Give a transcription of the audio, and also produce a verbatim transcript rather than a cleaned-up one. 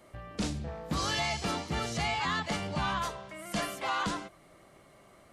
Voulez-vous coucher avec moi ce soir?